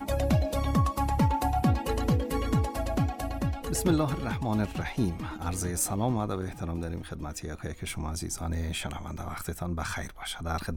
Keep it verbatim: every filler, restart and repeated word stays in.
بسم الله الرحمن الرحیم. عرض سلام و ادب و احترام داریم خدمت یکایک شما عزیزان شنونده. وقتتان بخیر باشد. در